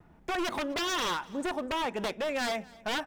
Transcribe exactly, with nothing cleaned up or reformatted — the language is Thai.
ก็ไอ้คนบ้ามึงใช่คนบ้ากับเด็กได้ไงฮะ